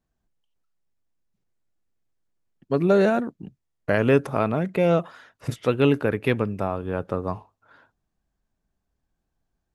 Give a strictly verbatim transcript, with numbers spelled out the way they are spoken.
मतलब यार, पहले था ना क्या, स्ट्रगल करके बंदा आ गया था।